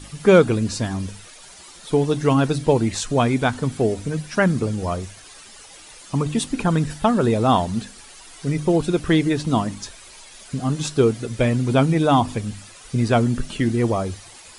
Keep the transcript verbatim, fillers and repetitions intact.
A gurgling sound saw the driver's body sway back and forth in a trembling way, and was just becoming thoroughly alarmed when he thought of the previous night and understood that Ben was only laughing in his own peculiar way.